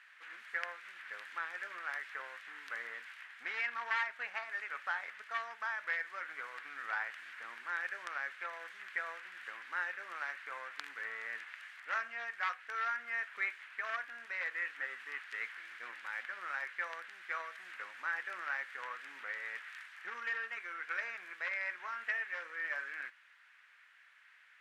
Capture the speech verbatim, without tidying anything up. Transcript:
My don't like shorten bread. Me and my wife, we had a little fight because my bread wasn't shorten right. Don't my don't like shorten, shorten, don't my don't like shorten bread. Run your doctor, run your quick, shorten bread is made me sick. Don't my don't like shorten, shorten, don't my don't like shorten bread. Two little niggers laying in bed, one turned over the other.